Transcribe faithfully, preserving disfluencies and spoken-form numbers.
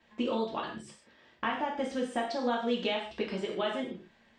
the old ones. I thought this was such a lovely gift because it wasn't